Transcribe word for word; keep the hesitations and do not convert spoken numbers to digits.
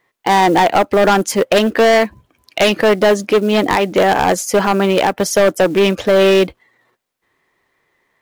and I upload onto Anchor. Anchor does give me an idea as to how many episodes are being played.